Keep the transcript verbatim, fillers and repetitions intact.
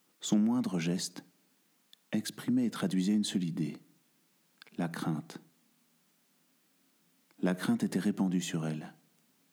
Son moindre geste exprimait et traduisait une seule idée, la crainte. La crainte était répandue sur elle.